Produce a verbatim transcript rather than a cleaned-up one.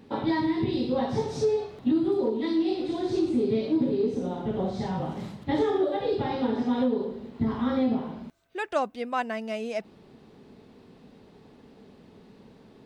ပြဋ္ဌာန်းပြီးတော့ချက်ချင်းလူလူကိုလက်ငင်းအကျိုးရှိစေတဲ့ဥပဒေဆိုတော့တော်တော်ရှားပါတယ်ဒါကြောင့်လို့အဲ့ဒီဘိုင်းမှာကျမတို့ဒါအားနေပါလွတ်တော်ပြင်ပနိုင်ငံရေး